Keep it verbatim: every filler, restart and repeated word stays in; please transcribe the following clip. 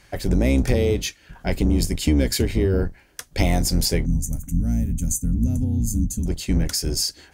Back to the main page, I can use the Q mixer here, pan some signals left and right, adjust their levels until the Q mix is